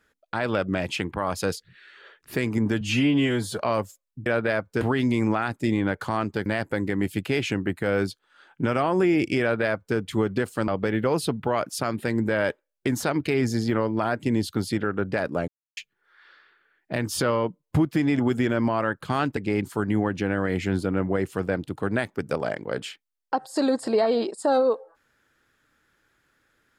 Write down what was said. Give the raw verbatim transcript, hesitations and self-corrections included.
iLab matching process, thinking the genius of itAdapt bringing Latin in a context app and gamification, because not only it adapted to a different, but it also brought something that in some cases, you know, Latin is considered a dead language. And so putting it within a modern context again for newer generations and a way for them to connect with the language. Absolutely. I so